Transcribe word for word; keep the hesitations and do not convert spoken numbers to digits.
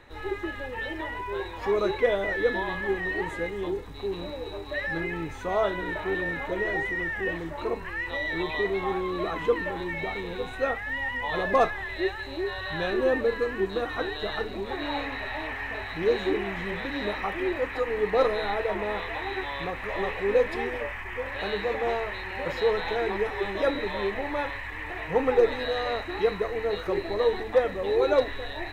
شركاء ينبغي بهم الإنسانية يكونوا من الصائد ويكونوا من الكنائس ويكونوا من الكرب ويكونوا من العجم والداعية الإسلام على باطل. معناه ما حتى حد يجب يجيب لنا حقيقة ويبرهن على ما مقولته أن الشركاء يملكوا هم الذين يبدأون الخلق ولو ببابه ولو